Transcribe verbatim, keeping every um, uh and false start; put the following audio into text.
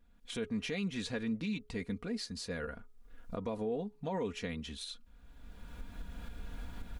Certain changes had indeed taken place in Sarah, above all, moral changes.